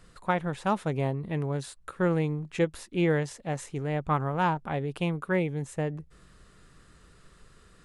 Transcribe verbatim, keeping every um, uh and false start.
quite herself again, and was curling Jip's ears as he lay upon her lap, I became grave and said,